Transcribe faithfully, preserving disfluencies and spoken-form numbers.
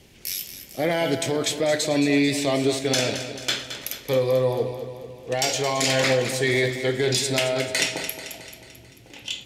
I don't have the torque specs on these, so I'm just gonna put a little ratchet on there and see if they're good and snug.